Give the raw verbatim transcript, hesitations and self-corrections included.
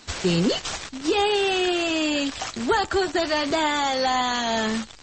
Seni? Yay! Wako daladala!